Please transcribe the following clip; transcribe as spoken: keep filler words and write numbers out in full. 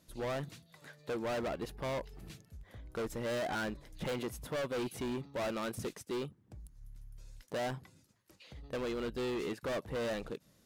Why? Don't worry about this part. Go to here and change it to twelve eighty by nine sixty. There. Then what you want to do is go up here and click